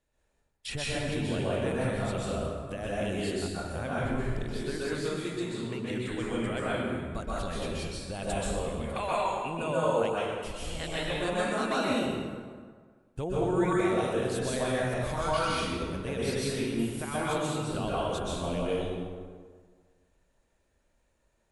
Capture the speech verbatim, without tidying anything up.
check into like that, that comes up. That is, I there's there's a few things that make you when you're driving butt clenches. That's what we're oh, no, I can't, I don't have the money. Don't worry about this. That's why I have the car shield, and they have saved me thousands of dollars on my oil.